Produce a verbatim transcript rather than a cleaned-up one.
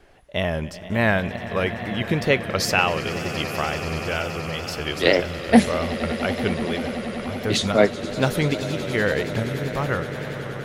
And man, like you can take a salad and be deep fried and eat out of the main city. Yeah. Like, bro, I couldn't believe it. Like, there's no, like, nothing to eat here. Not even butter.